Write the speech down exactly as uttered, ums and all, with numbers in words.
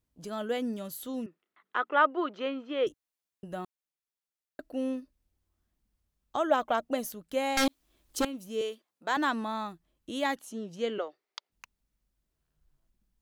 Jing lwe nyo su akla bu jenje dan kun olu akla kpen su ke chenvie bana ma iya ti vie lo